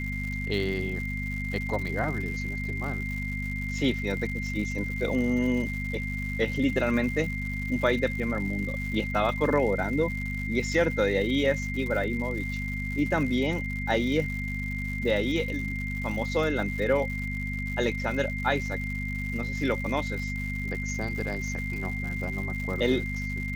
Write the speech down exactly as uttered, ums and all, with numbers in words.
eh, ecoamigable, si no estoy mal. Sí, fíjate que sí, siento que un es, es literalmente un país de primer mundo. Y estaba corroborando, y es cierto, de ahí es Ibrahimovic. Y también ahí es, de ahí el famoso delantero Alexander Isak. No sé si lo conoces. Alexander Isak, no, la verdad no me acuerdo. Él,